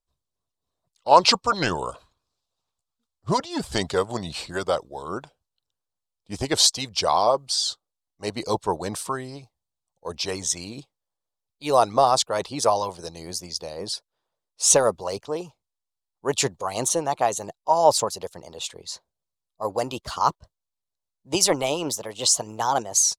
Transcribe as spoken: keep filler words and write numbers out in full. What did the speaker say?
Entrepreneur. Who do you think of when you hear that word? Do you think of Steve Jobs? Maybe Oprah Winfrey? Or Jay-Z? Elon Musk, right? He's all over the news these days. Sarah Blakely? Richard Branson? That guy's in all sorts of different industries. Or Wendy Kopp? These are names that are just synonymous